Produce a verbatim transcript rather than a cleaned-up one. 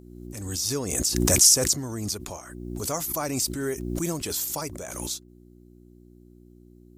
and resilience that sets Marines apart. With our fighting spirit, we don't just fight battles,